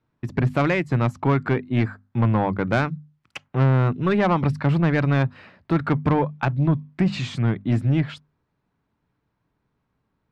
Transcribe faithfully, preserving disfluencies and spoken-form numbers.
Ведь представляете, насколько их много, да? Э, ну, я вам расскажу, наверное, только про одну тысячную из них,